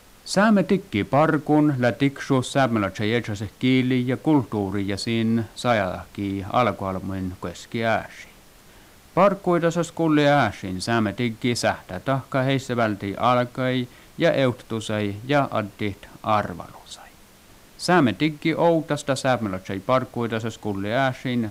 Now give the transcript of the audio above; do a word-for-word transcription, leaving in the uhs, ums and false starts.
Säämme tikki parkun, lä tiksu säämällä tsejeetsase kiili ja kulttuuri ja siinä sajaki alkualmuin keski ääsi. Parkkuidasas kulli ääsin säämme tikki sähtää tahka heissä välti alkai ja euttusai ja addit arvalusai. Säämme tikki outasta säämällä tsej parkkuidasas kulli ääsin